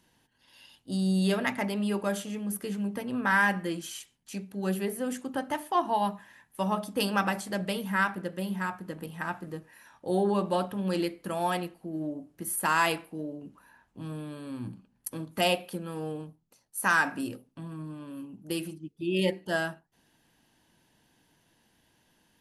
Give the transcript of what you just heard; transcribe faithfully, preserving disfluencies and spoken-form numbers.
E eu na academia eu gosto de músicas muito animadas. Tipo, às vezes eu escuto até forró. Forró que tem uma batida bem rápida, bem rápida, bem rápida. Ou eu boto um eletrônico, psycho, um, um techno, sabe? Um David Guetta.